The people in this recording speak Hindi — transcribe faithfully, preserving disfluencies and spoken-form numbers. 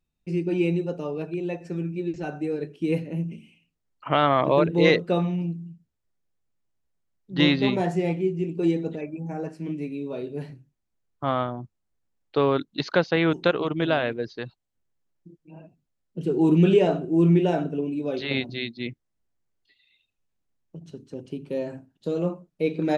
किसी को ये नहीं पता होगा कि लक्ष्मण की भी शादी हो रखी है। हाँ मतलब और ए बहुत कम, जी बहुत जी। कम ऐसे हैं कि जिनको ये पता है कि हाँ लक्ष्मण जी की वाइफ है। हाँ तो इसका सही उत्तर उर्मिला है हाँ। वैसे। अच्छा उर्मिला, उर्मिला है मतलब उनकी वाइफ का जी नाम। जी जी। अच्छा अच्छा ठीक है। चलो एक मैं